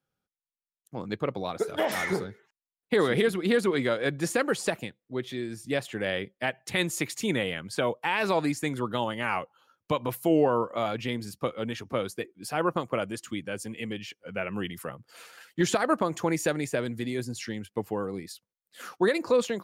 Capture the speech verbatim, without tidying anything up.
Well, and they put up a lot of stuff, obviously. Here we go. Here's, here's what we go. Uh, December second, which is yesterday at ten sixteen a.m. So as all these things were going out, but before uh, James's po- initial post, that Cyberpunk put out this tweet. That's an image that I'm reading from. Your Cyberpunk twenty seventy-seven videos and streams before release. We're getting closer and